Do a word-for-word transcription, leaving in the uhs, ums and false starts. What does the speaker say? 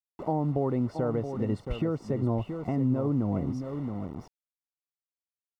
onboarding service that is pure signal and no noise.